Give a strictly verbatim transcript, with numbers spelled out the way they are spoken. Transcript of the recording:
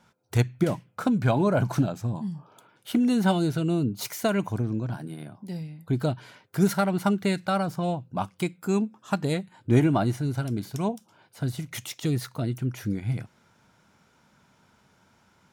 대병, 큰 병을 앓고 나서 음. 힘든 상황에서는 식사를 거르는 건 아니에요. 네. 그러니까 그 사람 상태에 따라서 맞게끔 하되 뇌를 많이 쓰는 사람일수록 사실 규칙적인 습관이 좀 중요해요.